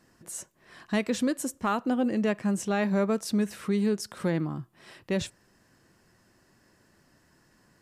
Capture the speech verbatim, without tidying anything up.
Heike Schmitz ist Partnerin in der Kanzlei Herbert Smith Freehills Kramer. Der